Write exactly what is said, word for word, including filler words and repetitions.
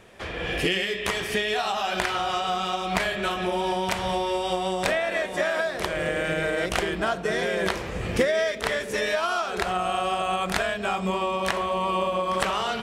के कैसे आला में नमो तेरे चेक न दे के कैसे आला में नमो